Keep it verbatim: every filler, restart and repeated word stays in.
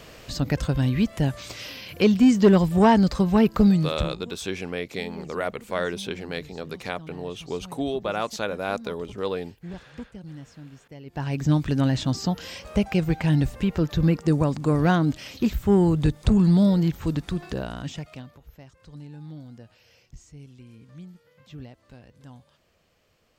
cent quatre-vingt-huit. Elles disent de leur voix, notre voix est comme une tour. The, the decision making, the rapid fire decision making of the captain was was cool, but outside of that, there was really. Leur détermination, disent-elles, et par exemple dans la chanson Take every kind of people to make the world go round. Il faut de tout le monde, il faut de tout euh, chacun pour faire tourner le monde. C'est les Mint Julep dans